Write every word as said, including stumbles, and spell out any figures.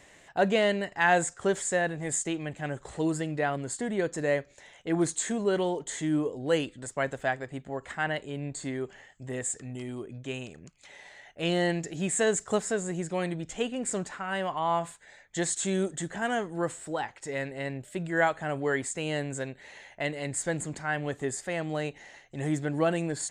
Again, as Cliff said in his statement kind of closing down the studio today, it was too little too late, despite the fact that people were kind of into this new game. And he says, Cliff says that he's going to be taking some time off just to to kind of reflect and and figure out kind of where he stands and and and spend some time with his family. You know, he's been running the